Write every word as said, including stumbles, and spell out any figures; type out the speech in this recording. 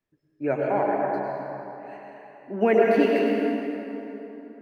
Your heart. When it kick